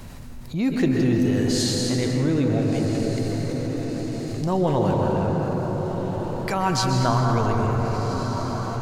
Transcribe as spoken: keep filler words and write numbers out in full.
You could do this, and it really won't be a big deal. No one will ever know. God's not really